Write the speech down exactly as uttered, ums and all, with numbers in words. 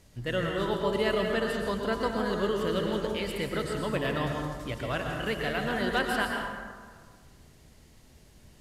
Terón luego podría romper su contrato con el Borussia Dortmund este próximo verano y acabar recalando en el Barça.